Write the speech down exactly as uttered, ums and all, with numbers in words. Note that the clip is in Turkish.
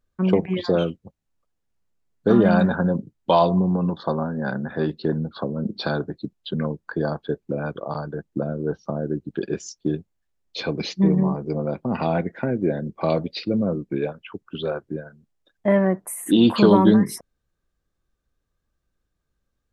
Önemli Çok bir yer. güzeldi. Ve yani Aynen. hani Balmumu'nu falan yani heykelini falan içerideki bütün o kıyafetler, aletler vesaire gibi eski Hı çalıştığı hı. malzemeler falan harikaydı yani. Paha biçilemezdi yani. Çok güzeldi yani. Evet. İyi ki o Kullandığı gün